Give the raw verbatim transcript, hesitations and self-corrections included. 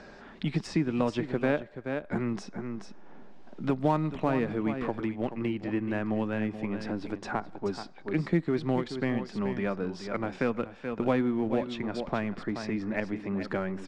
you could see the logic see the of, logic it, of it, and and the one the player one who we probably want needed in there more than anything in terms of attack was Nkunku was more experienced than all the others, and I feel that the way we were watching us play in pre-season, everything was going